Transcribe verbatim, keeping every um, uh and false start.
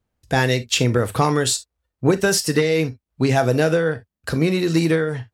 Hispanic Chamber of Commerce. With us today, we have another community leader,